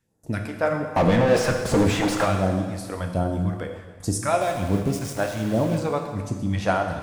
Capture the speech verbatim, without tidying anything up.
na kytaru a věnuje se především skládání instrumentální hudby. Při skládání hudby se snaží neomezovat určitými žánry.